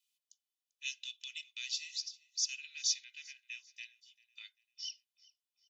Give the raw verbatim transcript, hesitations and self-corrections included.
El topònim Bages s'ha relacionat amb el déu del llit Bagnus.